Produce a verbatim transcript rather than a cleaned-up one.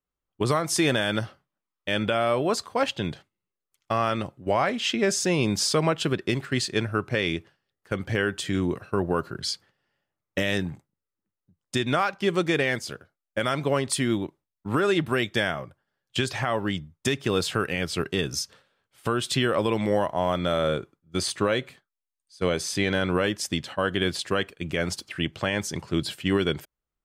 was on C N N and uh, was questioned on why she has seen so much of an increase in her pay compared to her workers, and did not give a good answer. And I'm going to really break down just how ridiculous her answer is. First here, a little more on uh, the strike. So as C N N writes, the targeted strike against three plants includes fewer than